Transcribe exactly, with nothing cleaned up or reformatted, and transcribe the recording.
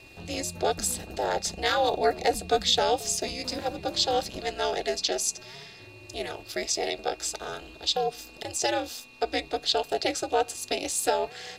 these books that now will work as a bookshelf, so you do have a bookshelf even though it is just, you know, freestanding books on a shelf instead of a big bookshelf that takes up lots of space. So